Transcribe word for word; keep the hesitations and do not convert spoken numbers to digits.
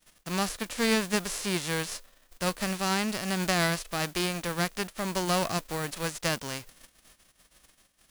The musketry of the besiegers, though confined and embarrassed by being directed from below upwards, was deadly.